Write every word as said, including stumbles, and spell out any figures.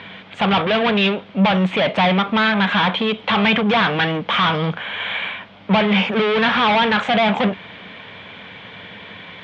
สำหรับเรื่องวันนี้บอลเสียใจมากๆนะคะที่ทำให้ทุกอย่างมันพังบอลรู้นะคะว่านักแสดงคน